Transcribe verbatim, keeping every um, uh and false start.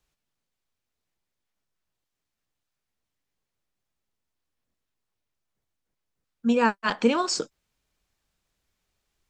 Mira, tenemos